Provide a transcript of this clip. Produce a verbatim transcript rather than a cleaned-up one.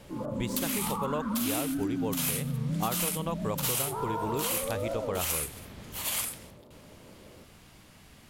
বিশ্বাসীসকলক ইয়াৰ পৰিৱৰ্তে আৰ্তজনক ৰক্তদান কৰিবলৈ উৎসাহিত কৰা হয়।